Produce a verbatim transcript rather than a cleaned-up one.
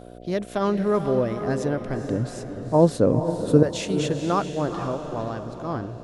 He had found her a boy as an apprentice, also, so that she should not want help while I was gone.